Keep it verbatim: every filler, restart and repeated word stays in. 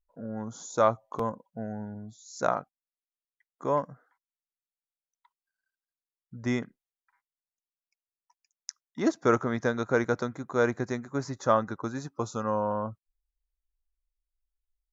un sacco, un sacco di... Io spero che mi tenga caricato anche, caricati anche questi chunk, così si possono...